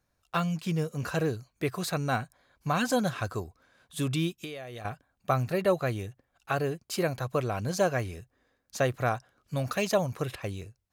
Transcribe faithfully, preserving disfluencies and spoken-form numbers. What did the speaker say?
आं गिनो ओंखारो बेखौ सान्ना मा जानो हागौ जुदि ए.आइ.आ बांद्राय दावगायो आरो थिरांथाफोर लानो जागायो, जायफ्रा नंखाय जाउनफोर थायो।